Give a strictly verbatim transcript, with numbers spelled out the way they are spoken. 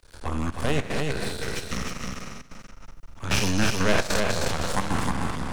on my face. I shall never rest.